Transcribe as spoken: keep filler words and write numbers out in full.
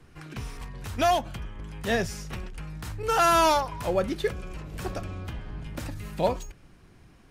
No! Yes! No! Oh, what did you... What the... What the fuck?